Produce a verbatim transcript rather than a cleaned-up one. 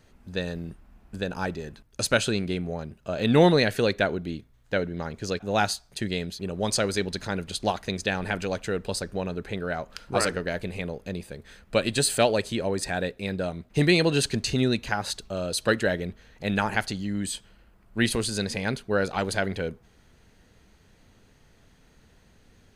than than I did, especially in game one. Uh, and normally I feel like that would be that would be mine, because like the last two games, you know, once I was able to kind of just lock things down, have Electrode plus like one other pinger out, I was right. like, okay, I can handle anything. But it just felt like he always had it, and um, him being able to just continually cast uh, Sprite Dragon and not have to use resources in his hand, whereas I was having to